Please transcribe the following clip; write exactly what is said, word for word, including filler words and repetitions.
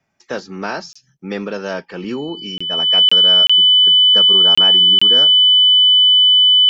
Modestes Mas, membre de Caliu i de la Càtedra de Programari Lliure